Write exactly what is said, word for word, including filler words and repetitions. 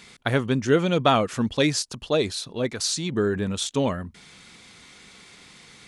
I have been driven about from place to place like a seabird in a storm.